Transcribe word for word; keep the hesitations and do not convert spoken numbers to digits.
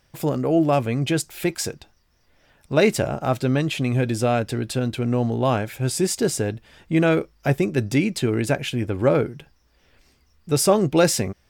and all loving, just fix it. Later, after mentioning her desire to return to a normal life, her sister said, "You know, I think the detour is actually the road." The song Blessing